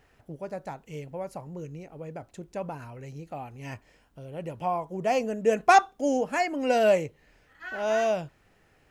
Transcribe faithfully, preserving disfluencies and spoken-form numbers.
กูก็จะจัดเองเพราะว่า สองหมื่น นี้เอาไว้แบบชุดเจ้าบ่าวอะไรอย่างงี้ก่อนไงเออแล้วเดี๋ยวพอกูได้เงินเดือนปั๊บกูให้มึงเลยเออ